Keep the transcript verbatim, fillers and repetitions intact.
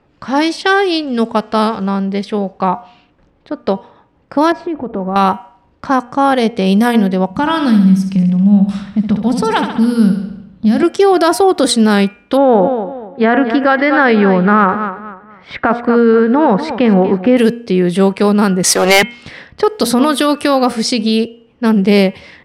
会社員の方なんでしょうか。ちょっと詳しいことが書かれていないのでわからないんですけれども、えっと、おそらくやる気を出そうとしないとやる気が出ないような資格の試験を受けるっていう状況なんですよね。ちょっとその状況が不思議なんで、